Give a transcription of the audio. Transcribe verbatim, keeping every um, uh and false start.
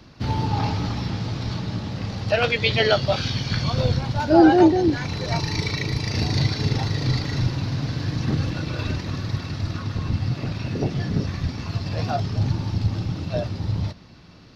Sir, mag-picture lang po. Doon, doon, doon.